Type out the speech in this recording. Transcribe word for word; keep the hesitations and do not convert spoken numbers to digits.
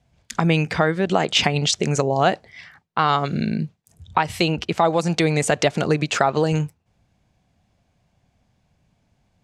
I mean, COVID like changed things a lot. Um, I think if I wasn't doing this, I'd definitely be traveling